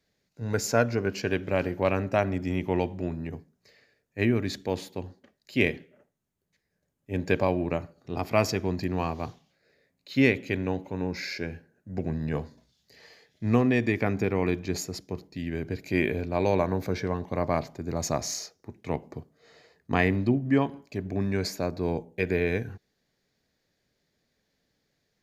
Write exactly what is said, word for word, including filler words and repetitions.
Un messaggio per celebrare i quaranta anni di Nicolò Bugno. E io ho risposto: chi è? Niente paura, la frase continuava: chi è che non conosce Bugno? Non ne decanterò le gesta sportive, perché la Lola non faceva ancora parte della S A S, purtroppo, ma è indubbio che Bugno è stato ed è